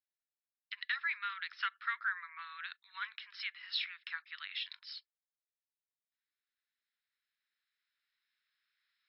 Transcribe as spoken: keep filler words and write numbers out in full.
In every mode except programmer mode, one can see the history of calculations.